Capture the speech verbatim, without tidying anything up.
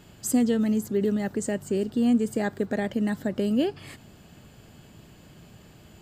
हैं जो मैंने इस वीडियो में आपके साथ शेयर किए हैं, जिससे आपके पराठे ना फटेंगे।